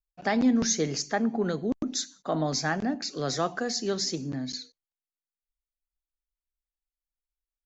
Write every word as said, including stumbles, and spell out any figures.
Pertanyen ocells tan coneguts com els ànecs, les oques i els cignes.